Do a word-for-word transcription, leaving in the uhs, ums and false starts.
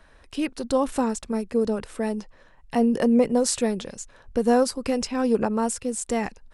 Keep the door fast, my good old friend, and admit no strangers but those who can tell you La Masque is dead.